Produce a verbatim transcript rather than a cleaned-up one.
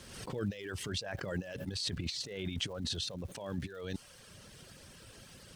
coordinator for Zach Arnett at Mississippi State. He joins us on the Farm Bureau.